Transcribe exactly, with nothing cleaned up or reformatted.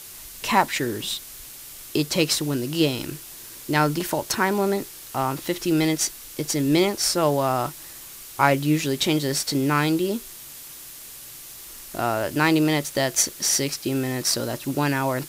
captures it takes to win the game. Now the default time limit, um, fifty minutes, it's in minutes, so uh, I'd usually change this to ninety. Uh, ninety minutes, that's sixty minutes, so that's one hour and